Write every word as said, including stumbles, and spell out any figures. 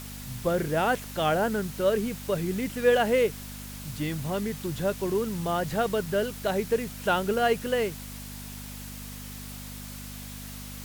बऱ्याच काळानंतर ही पहिलीच वेळ आहे जेव्हा मी तुझ्याकडून माझ्याबद्दल काहीतरी चांगलं ऐकलंय.